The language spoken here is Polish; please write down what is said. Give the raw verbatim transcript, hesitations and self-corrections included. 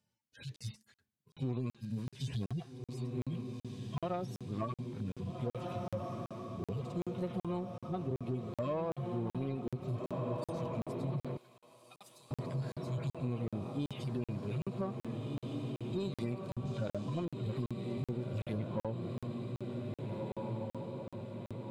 przycisk ciszenia oraz łączmy mikrofonu na drugiej do długiego i siedem bieżąco i dzięki, że mamy mikrofon